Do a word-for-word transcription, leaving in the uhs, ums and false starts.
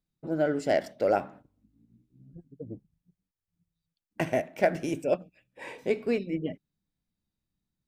Una lucertola. Eh, capito? E quindi nie